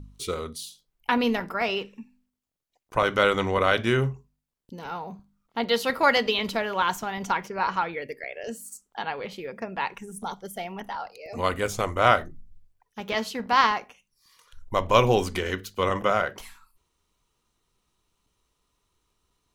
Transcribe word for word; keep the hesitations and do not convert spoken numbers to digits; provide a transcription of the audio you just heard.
episodes. I mean, they're great. Probably better than what I do. No. I just recorded the intro to the last one and talked about how you're the greatest. And I wish you would come back because it's not the same without you. Well, I guess I'm back. I guess you're back. My butthole's gaped, but I'm back.